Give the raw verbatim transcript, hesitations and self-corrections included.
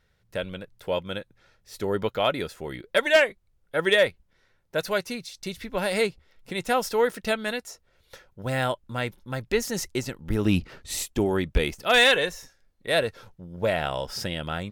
ten-minute, twelve-minute storybook audios for you every day, every day. That's why I teach. Teach people, hey, hey, can you tell a story for ten minutes? Well, my, my business isn't really story-based. Oh, yeah, it is. Yeah, it is. Well, Sam, I